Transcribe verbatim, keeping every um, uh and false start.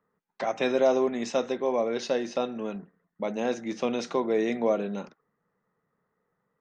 Katedradun izateko babesa izan nuen, baina ez gizonezko gehiengoarena.